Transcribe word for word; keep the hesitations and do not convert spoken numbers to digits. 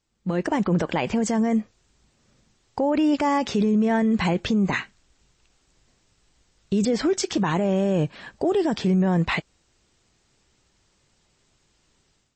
Mời các bạn cùng đọc lại theo 장은 꼬리가 길면 밟힌다. 이제 솔직히 말해. 꼬리가 길면 발